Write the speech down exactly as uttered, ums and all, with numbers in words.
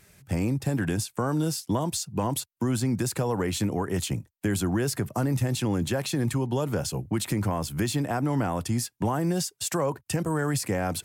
Pain, tenderness, firmness, lumps, bumps, bruising, discoloration, or itching. There's a risk of unintentional injection into a blood vessel, which can cause vision abnormalities, blindness, stroke, temporary scabs,